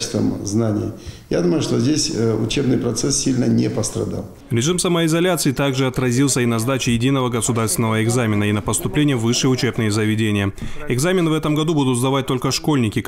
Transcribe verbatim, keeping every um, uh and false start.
знаний. Я думаю, что здесь учебный процесс сильно не пострадал. Режим самоизоляции также отразился и на сдаче единого государственного экзамена, и на поступлении в высшие учебные заведения. Экзамен в этом году будут сдавать только школьники,